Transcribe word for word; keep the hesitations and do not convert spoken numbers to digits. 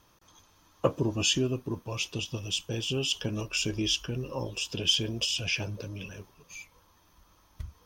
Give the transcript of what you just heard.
Aprovació de propostes de despeses que no excedisquen els tres-cents seixanta mil euros.